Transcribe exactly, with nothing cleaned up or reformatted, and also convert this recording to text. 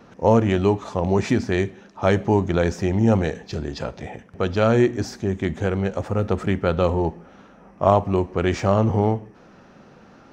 और ये लोग खामोशी से हाइपोग्लाइसीमिया में चले जाते हैं। बजाय इसके कि घर में अफरा तफरी पैदा हो, आप लोग परेशान हों